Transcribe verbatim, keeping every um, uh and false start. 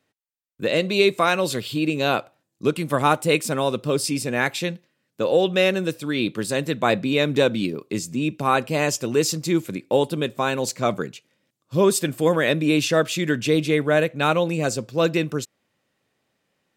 The N B A Finals are heating up. Looking for hot takes on all the postseason action? The Old Man and the Three, presented by B M W, is the podcast to listen to for the ultimate finals coverage. Host and former N B A sharpshooter J J Redick not only has a plugged-in perspective,